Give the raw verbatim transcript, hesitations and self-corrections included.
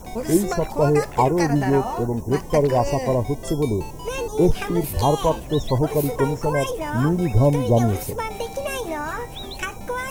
এই সপ্তাহে আরও অভিযোগ এবং গ্রেপ্তারের আশা করা হচ্ছে বলে এফসির ভারপ্রাপ্ত সহকারী কমিশনার নীল ঘন জানিয়েছেন।